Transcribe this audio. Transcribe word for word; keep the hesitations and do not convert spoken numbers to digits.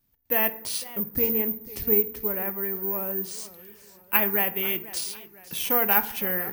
that opinion tweet, whatever it was, I read it short after